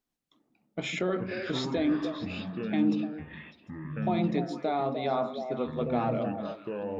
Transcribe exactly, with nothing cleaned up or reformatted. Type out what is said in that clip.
A short, distinct, and pointed style the opposite of legato.